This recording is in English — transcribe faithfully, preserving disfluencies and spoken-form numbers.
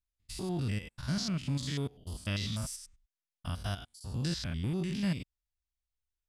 そうで感謝の気持ちをお伝えします。また、そうでしか言いようできない。